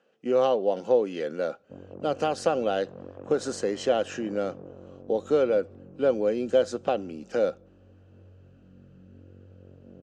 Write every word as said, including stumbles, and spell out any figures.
又要往后延了。那他上来会是谁下去呢？我个人认为应该是范米特。